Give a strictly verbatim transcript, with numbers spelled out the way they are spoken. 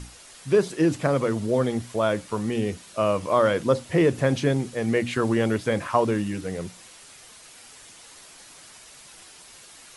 this is kind of a warning flag for me of, all right, let's pay attention and make sure we understand how they're using them.